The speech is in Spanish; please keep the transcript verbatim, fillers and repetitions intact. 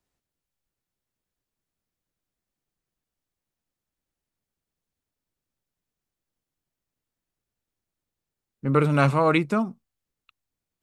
Mi personaje favorito.